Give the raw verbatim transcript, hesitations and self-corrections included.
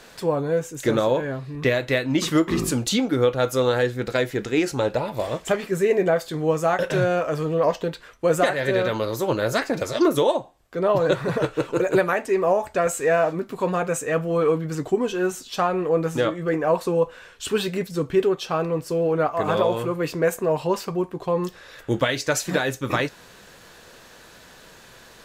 Tor, ne? Das ist genau, das, ja, ja. Hm. Der, der nicht wirklich zum Team gehört hat, sondern halt für drei, vier Drehs mal da war. Das habe ich gesehen, den Livestream, wo er sagte, also nur ein Ausschnitt, wo er sagte... Ja, der redet immer so, und er sagt ja das immer so. Genau, ja. Und er meinte eben auch, dass er mitbekommen hat, dass er wohl irgendwie ein bisschen komisch ist, Chan, und dass es ja. über ihn auch so Sprüche gibt, so Pedo-Chan und so, und er genau. hat auch für irgendwelchen Messen auch Hausverbot bekommen. Wobei ich das wieder als Beweis